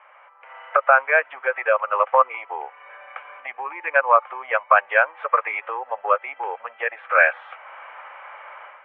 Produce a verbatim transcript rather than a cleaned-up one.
Tetangga juga tidak menelepon ibu. Dibully dengan waktu yang panjang seperti itu membuat ibu menjadi stres.